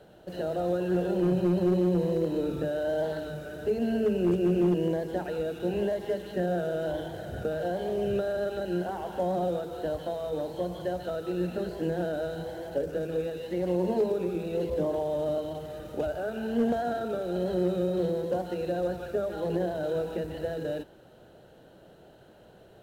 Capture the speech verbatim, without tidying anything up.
إن سعيكم لشتى فأما من أعطى واتقى وصدق بالحسنى فسنيسره لليسرى وأما من بخل واستغنى وكذب